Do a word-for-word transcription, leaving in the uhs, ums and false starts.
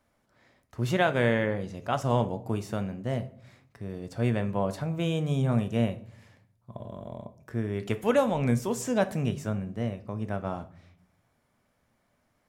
도시락을 이제 까서 먹고 있었는데 그 저희 멤버 창빈이 형에게 어, 그 이렇게 뿌려 먹는 소스 같은 게 있었는데 거기다가